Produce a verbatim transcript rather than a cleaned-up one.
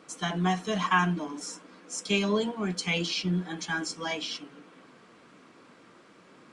that method handles scaling, rotation, and translation.